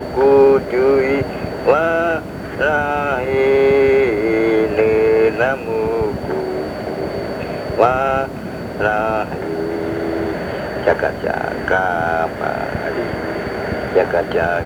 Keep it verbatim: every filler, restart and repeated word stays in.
ku cuy la rahine namuku la rahine jaga jaga mari jaga jaga